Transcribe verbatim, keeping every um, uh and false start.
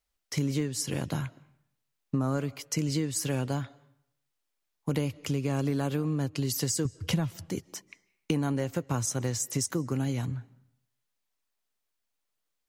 till ljusröda, mörk till ljusröda, och det äckliga lilla rummet lystes upp kraftigt innan det förpassades till skuggorna igen.